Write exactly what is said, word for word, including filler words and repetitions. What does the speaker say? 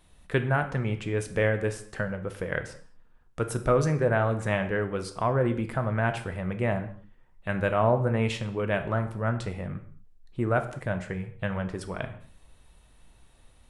Could not Demetrius bear this turn of affairs? But supposing that Alexander was already become a match for him again, and that all the nation would at length run to him, he left the country and went his way.